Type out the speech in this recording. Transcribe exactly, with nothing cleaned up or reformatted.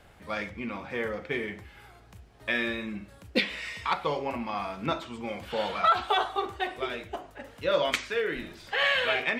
like, you know, hair up here. And I thought one of my nuts was gonna fall out. Oh my like, God. Yo, I'm serious. Like, any